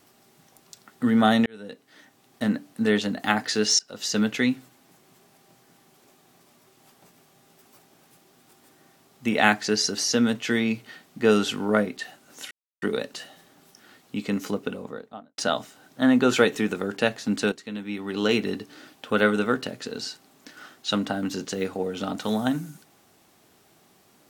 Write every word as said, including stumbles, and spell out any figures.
reminder that an, there's an axis of symmetry. The axis of symmetry goes right through it. You can flip it over it on itself. And it goes right through the vertex, and so it's going to be related to whatever the vertex is. Sometimes it's a horizontal line,